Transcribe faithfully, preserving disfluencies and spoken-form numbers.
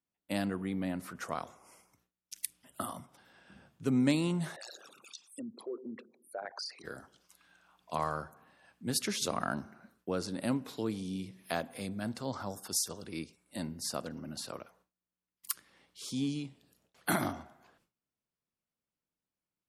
and a remand for trial. Um, the main important facts here are Mister Zarn was an employee at a mental health facility in southern Minnesota. He